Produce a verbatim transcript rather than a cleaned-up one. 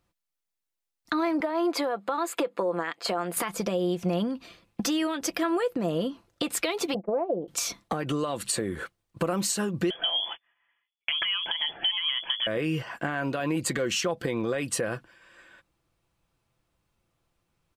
I'm going to a basketball match on Saturday evening. Do you want to come with me? It's going to be great. I'd love to, but I'm so busy. And I need to go shopping later.